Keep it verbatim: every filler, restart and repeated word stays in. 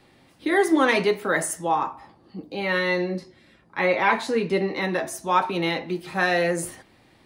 Here's one I did for a swap, and I actually didn't end up swapping it because